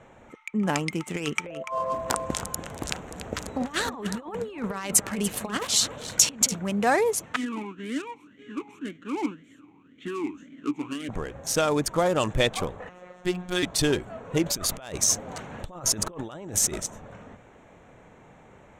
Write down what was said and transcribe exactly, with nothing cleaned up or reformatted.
ninety-three. Wow, your new ride's pretty flash. Tinted windows. It's a hybrid, so it's great on petrol. Big boot too, heaps of space. Plus, it's got lane assist.